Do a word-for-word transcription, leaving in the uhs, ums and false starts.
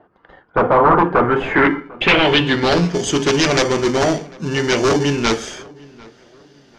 La parole est à Monsieur Pierre-Henri Dumont pour soutenir l'amendement numéro mille neuf.